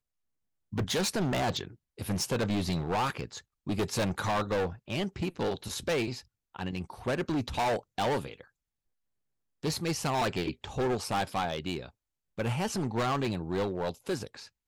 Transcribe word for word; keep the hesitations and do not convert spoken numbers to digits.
But just imagine if instead of using rockets, we could send cargo and people to space on an incredibly tall elevator. This may sound like a total sci-fi idea, but it has some grounding in real-world physics.